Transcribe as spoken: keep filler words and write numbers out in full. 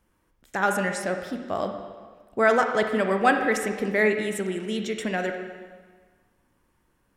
thousand or so people, where a lot, like, you know, where one person can very easily lead you to another